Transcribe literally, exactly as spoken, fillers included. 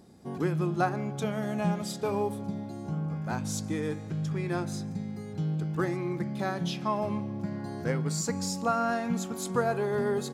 With a lantern and a stove, a basket between us to bring the catch home. There were six lines with spreaders